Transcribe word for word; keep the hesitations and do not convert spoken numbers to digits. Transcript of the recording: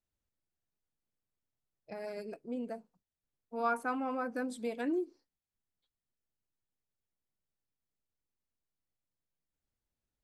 آه لا، مين ده؟ هو عصام عمر ده مش بيغني؟